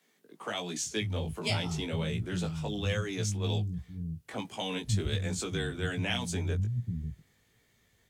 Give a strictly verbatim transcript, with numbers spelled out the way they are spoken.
Crowley Signal from yeah. nineteen oh eight. There's a hilarious little component to it. And so they're they're announcing that